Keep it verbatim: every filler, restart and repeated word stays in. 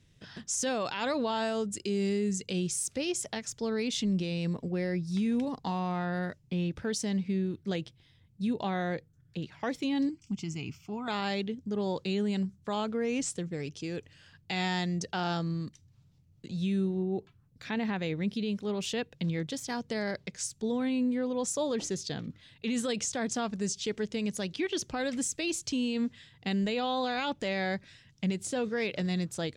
So Outer Wilds is a space exploration game where you are a person who, like, you are a Hearthian, which is a four-eyed little alien frog race. They're very cute. And um, you kind of have a rinky-dink little ship, and you're just out there exploring your little solar system. It is like starts off with this chipper thing. It's like you're just part of the space team, and they all are out there, and it's so great. And then it's like,